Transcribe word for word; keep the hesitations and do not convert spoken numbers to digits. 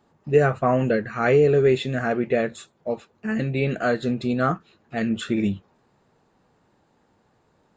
They are found at high elevation habitats of Andean Argentina and Chile.